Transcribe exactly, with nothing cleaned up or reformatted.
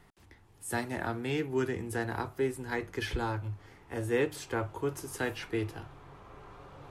Seine Armee wurde in seiner Abwesenheit geschlagen, er selbst starb kurze Zeit später.